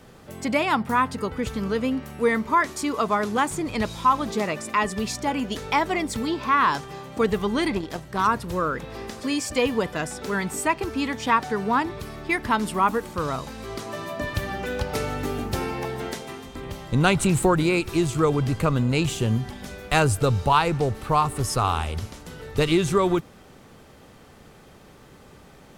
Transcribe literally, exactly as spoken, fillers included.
Today on Practical Christian Living, we're in part two of our lesson in apologetics as we study the evidence we have for the validity of God's Word. Please stay with us. We're in Second Peter chapter one. Here comes Robert Furrow. In nineteen forty-eight, Israel would become a nation as the Bible prophesied, that Israel would